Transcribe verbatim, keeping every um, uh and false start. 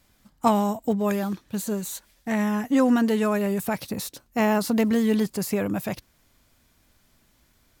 Ja, och bojen, precis. Eh, jo, men det gör jag ju faktiskt. Eh, så det blir ju lite serumeffekt.